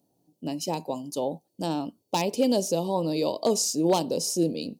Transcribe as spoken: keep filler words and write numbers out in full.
南下广州。那白天的时候呢，有二十万的市民